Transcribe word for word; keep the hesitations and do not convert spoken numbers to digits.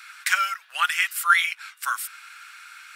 Code one hit free for